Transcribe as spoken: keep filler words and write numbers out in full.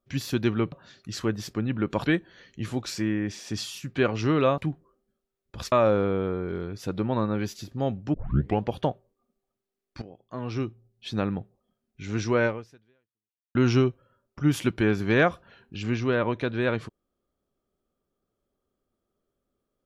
puisse se développer, il soit disponible partout. Il faut que ces, ces super jeux là, tout. Parce que euh, ça demande un investissement beaucoup plus important pour un jeu finalement. Je veux jouer à R E sept V R, le jeu plus le P S V R. Je veux jouer à R E quatre V R, il faut